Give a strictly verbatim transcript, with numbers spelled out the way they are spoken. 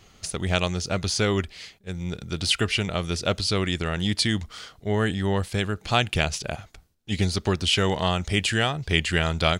that we had on this episode in the description of this episode, either on YouTube or your favorite podcast app. You can support the show on Patreon, patreon.com